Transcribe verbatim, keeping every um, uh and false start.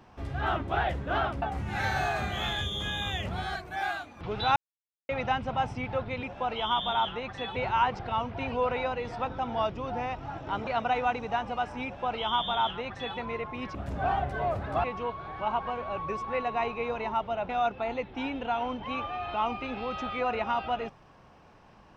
गुजरात विधानसभा सीटों के लिए पर यहाँ पर आप देख सकते हैं आज काउंटिंग हो रही है और इस वक्त हम मौजूद हैं अमराईवाड़ी विधानसभा सीट पर। यहाँ पर आप देख सकते हैं मेरे पीछे जो वहाँ पर डिस्प्ले लगाई गई और यहाँ पर अभी और पहले तीन राउंड की काउंटिंग हो चुकी है और यहाँ पर